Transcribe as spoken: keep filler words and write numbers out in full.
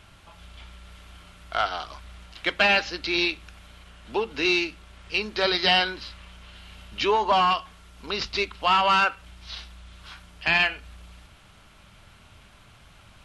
uh, capacity, buddhi, intelligence, yoga, mystic power, and